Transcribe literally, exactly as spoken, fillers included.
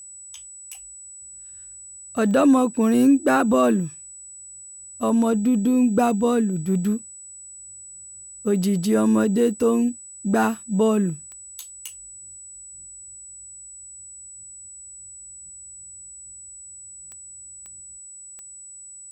ọ̀dọ́mọkùnrin ń gbá bọ́ọ̀lù ọmọ dúdú ń gbá bọ́ọ̀lù dúdú òjijì ọmọdé tó ń gbá bọ́ọ̀lù